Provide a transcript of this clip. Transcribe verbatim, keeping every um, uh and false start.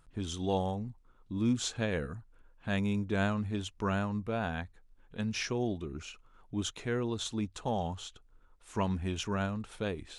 his long, loose hair, hanging down his brown back and shoulders, was carelessly tossed from his round face.